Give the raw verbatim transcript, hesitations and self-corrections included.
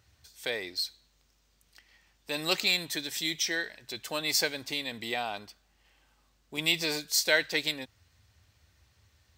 phase. Then looking to the future, to twenty seventeen and beyond, we need to start taking